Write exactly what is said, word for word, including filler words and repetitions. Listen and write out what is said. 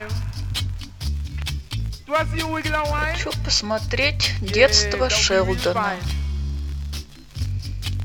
хочу посмотреть детство шелдона.